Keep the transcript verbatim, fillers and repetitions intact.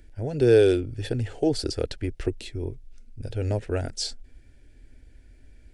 I wonder if any horses are to be procured that are not rats.